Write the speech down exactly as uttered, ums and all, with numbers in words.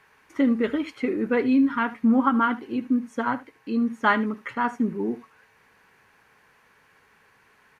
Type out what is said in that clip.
Die ersten Berichte über ihn hat Muhammad ibn Sa'd in seinem Klassenbuch